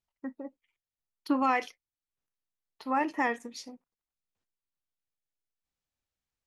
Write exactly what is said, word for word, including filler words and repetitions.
Tuval. Tuval tarzı bir şey.